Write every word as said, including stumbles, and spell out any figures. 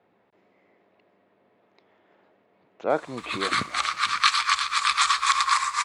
Так нечестно.